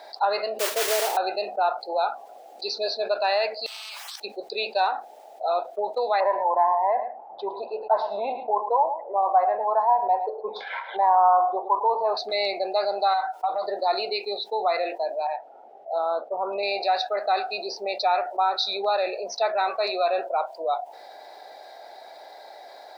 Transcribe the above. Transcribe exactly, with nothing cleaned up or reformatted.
आवेदनकर्ता द्वारा आवेदन प्राप्त हुआ, जिसमें उसने बताया कि उसकी पुत्री का फोटो वायरल हो रहा है, जो कि एक अश्लील फोटो वायरल हो रहा है। मैं तो कुछ जो फोटोज है उसमें गंदा गंदा अभद्र गाली देके उसको वायरल कर रहा है। तो हमने जांच पड़ताल की, जिसमें चार पांच यूआरएल इंस्टाग्राम का यूआरएल प्राप्त हुआ।